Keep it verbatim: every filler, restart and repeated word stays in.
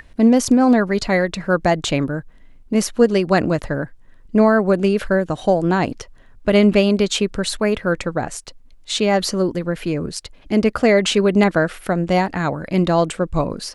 When Miss Milner retired to her bedchamber, Miss Woodley went with her. Nora would leave her the whole night, but in vain did she persuade her to rest. She absolutely refused, and declared she would never from that hour indulge repose.